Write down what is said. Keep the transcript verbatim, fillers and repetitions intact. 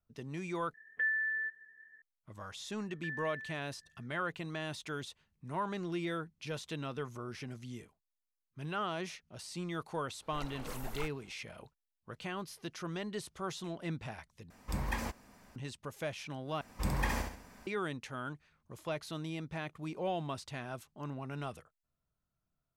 the New York of our soon-to-be-broadcast American Masters, Norman Lear, Just Another Version of You. Minaj, a senior correspondent on The Daily Show, recounts the tremendous personal impact that on his professional life. Lear, in turn, reflects on the impact we all must have on one another.